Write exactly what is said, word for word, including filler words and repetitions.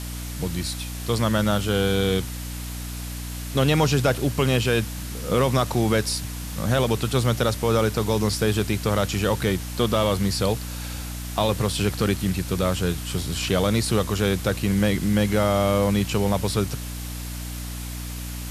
odísť. To znamená, že no nemôžeš dať úplne, že rovnakú vec, no, hej, lebo to, čo sme teraz povedali, to Golden State, že týchto hráči, že OK, to dáva zmysel, ale proste, že ktorý tým ti to dá, že čo, šialení sú, akože taký me- mega, oni, čo bol naposledy